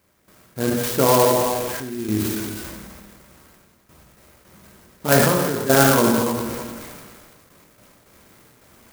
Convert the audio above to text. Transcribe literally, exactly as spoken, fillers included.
and saw trees. I hunkered down